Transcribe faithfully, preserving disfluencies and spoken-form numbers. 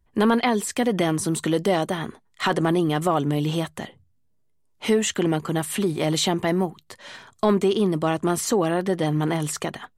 När man älskade den som skulle döda en hade man inga valmöjligheter. Hur skulle man kunna fly eller kämpa emot om det innebar att man sårade den man älskade?